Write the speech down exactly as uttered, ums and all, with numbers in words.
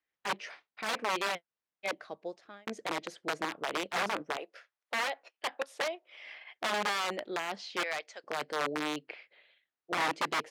I tried reading it a couple times, and I just was not ready. I wasn't ripe for it, I would say. And then last year, I took, like, a week, went to big